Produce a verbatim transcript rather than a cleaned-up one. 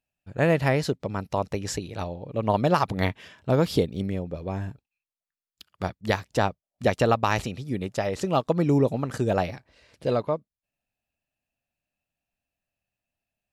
และในท้ายที่สุดประมาณตอนตีสี่เราเรานอนไม่หลับไงเราก็เขียนอีเมลแบบว่าแบบอยากจะอยากจะระบายสิ่งที่อยู่ในใจซึ่งเราก็ไม่รู้หรอกว่ามันคืออะไรอ่ะแต่เราก็